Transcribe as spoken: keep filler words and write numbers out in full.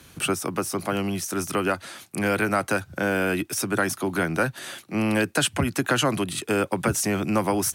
przez obecną panią minister zdrowia Renatę Sobierańską-Grendę. Też polityka rządu obecnie nowa ustawa